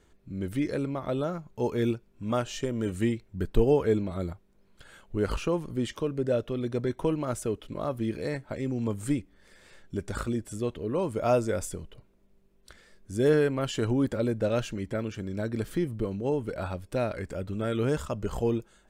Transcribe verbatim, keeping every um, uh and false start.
מביא אל מעלה או אל מה שמביא בתורו אל מעלה. הוא יחשוב וישקול בדעתו לגבי כל מעשה או תנועה ויראה האם הוא מביא לתכלית זאת או לא, ואז יעשה אותו. זה מה שהוא יתעלה דרש מאיתנו שננהג לפיו באומרו ואהבת את אדוני אלוהיך בכל